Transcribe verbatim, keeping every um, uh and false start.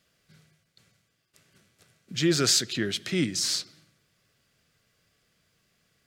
Jesus secures peace.